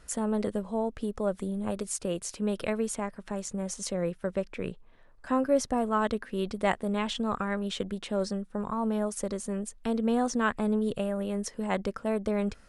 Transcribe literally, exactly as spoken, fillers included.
summoned the whole people of the United States to make every sacrifice necessary for victory. Congress by law decreed that the national army should be chosen from all male citizens and males not enemy aliens who had declared their intent